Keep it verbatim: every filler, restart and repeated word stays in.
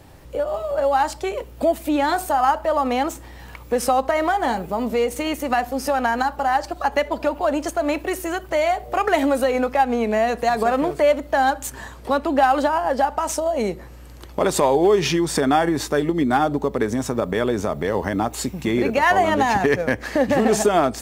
Eu, eu acho que confiança lá, pelo menos, o pessoal está emanando. Vamos ver se, se vai funcionar na prática, até porque o Corinthians também precisa ter problemas aí no caminho, né? Até agora não teve tantos quanto o Galo já, já passou aí. Olha só, hoje o cenário está iluminado com a presença da bela Isabel, Renato Siqueira. Obrigada, tá Renato. Júlio Santos.